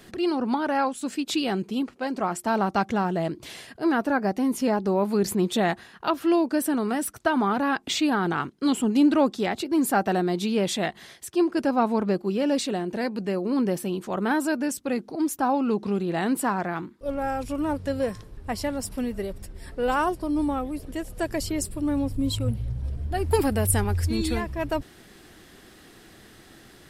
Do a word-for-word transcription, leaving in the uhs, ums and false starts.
Prin urmare, au suficient timp pentru a sta la taclale. Îmi atrag atenția două vârstnice. Aflu că se numesc Tamara și Ana. Nu sunt din Drochia, ci din satele Megieșe. Schimb câteva vorbe cu ele și le întreb de unde se informează despre cum stau lucrurile în țară. La Jurnal T V, așa le spune drept. La altul nu mă uit, de atâta ca și ei spun mai mult minciuni. Dar cum vă dați seama că sunt minciuni?